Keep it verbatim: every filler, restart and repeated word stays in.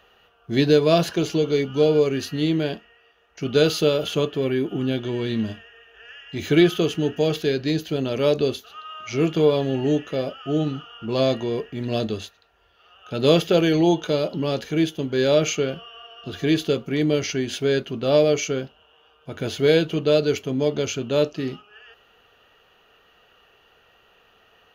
Vide vaskrsloga i govori s njime, čudesa sotvori u njegovo ime. I Hristos mu postaje jedinstvena radost, žrtvova mu luka, um, blago i mladost. Kad ostari Luka, mlad Hristom bejaše, od Hrista primaše i svetu davaše, pa kad svetu dade što mogaše dati,